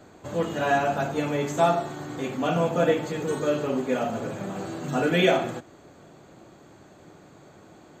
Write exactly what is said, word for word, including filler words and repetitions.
और ठहराया ताकि हम एक साथ एक मन होकर एक चित्त होकर प्रभु की आराधना करें। हालेलुया।